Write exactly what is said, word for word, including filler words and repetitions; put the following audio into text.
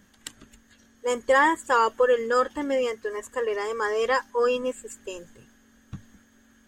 La entrada estaba por el norte mediante una escalera de madera, hoy inexistente.